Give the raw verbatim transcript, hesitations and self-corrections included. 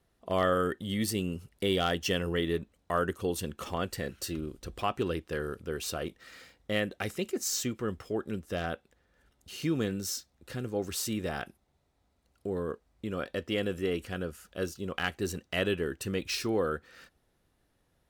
are using A I-generated articles and content to to populate their, their site. And I think it's super important that humans kind of oversee that, or, you know, at the end of the day, kind of as, you know, act as an editor to make sure